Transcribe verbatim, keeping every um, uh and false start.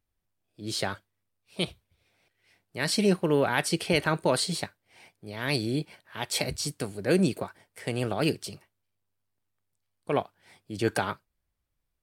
伊想，嘿，让稀里呼噜也去开一趟保险箱，让伊也吃一记大头年瓜，肯定老有劲个。过咯，伊就讲，